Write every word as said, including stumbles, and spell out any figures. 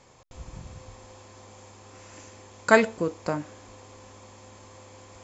калькутта